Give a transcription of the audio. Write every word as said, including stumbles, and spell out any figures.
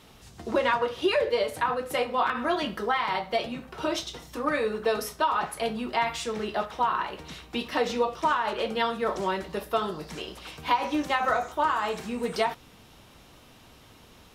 when I would hear this, I would say, well, I'm really glad that you pushed through those thoughts and you actually applied, because you applied and now you're on the phone with me. Had you never applied, you would definitely